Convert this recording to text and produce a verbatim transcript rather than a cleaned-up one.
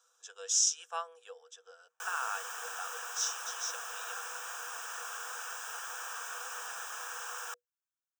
这个西方有这个大一个单位，七只小一啊。